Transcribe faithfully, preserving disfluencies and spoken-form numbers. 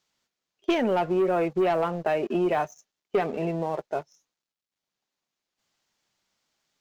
Kien la viroj via landaj iras, kiam ili mortas?